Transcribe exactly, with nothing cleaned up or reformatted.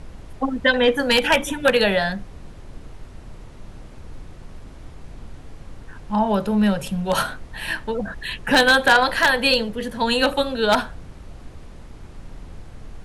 我好像没没太听过这个人。哦，我都没有听过，我可能咱们看的电影不是同一个风格。